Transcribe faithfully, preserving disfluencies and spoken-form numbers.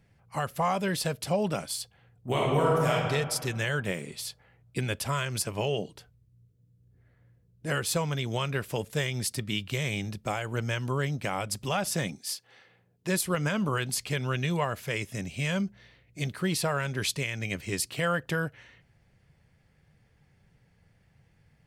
Our fathers have told us what work thou didst in their days, in the times of old. There are so many wonderful things to be gained by remembering God's blessings. This remembrance can renew our faith in Him, increase our understanding of His character,